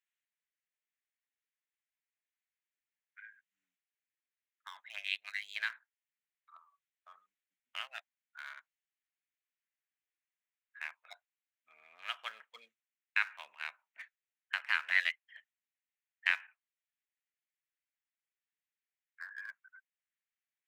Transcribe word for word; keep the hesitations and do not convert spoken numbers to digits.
ของแพงอะไรงี้เนาะอ๋ออ๋อแล้วแบบอาครับแล้วอืมแล้วคุณคุณครับผมครับครับถามได้เลยครับ